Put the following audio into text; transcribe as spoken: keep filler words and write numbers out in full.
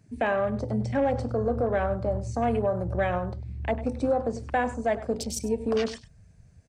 found until I took a look around and saw you on the ground. I picked you up as fast as I could to see if you were...